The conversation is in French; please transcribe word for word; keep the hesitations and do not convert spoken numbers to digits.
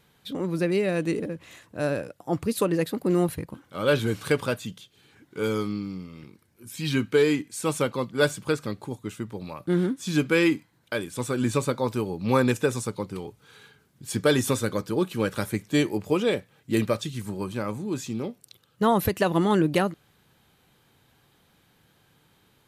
Vous avez euh, des, euh, euh, emprise sur les actions que nous on fait, quoi. Alors là, je vais être très pratique. Euh, si je paye cent cinquante, là c'est presque un cours que je fais pour moi. Mm-hmm. Si je paye, allez, cent, les cent cinquante euros, mon N F T à cent cinquante euros, c'est pas les cent cinquante euros qui vont être affectés au projet. Il y a une partie qui vous revient à vous aussi, non ? Non, en fait, là vraiment, on le garde.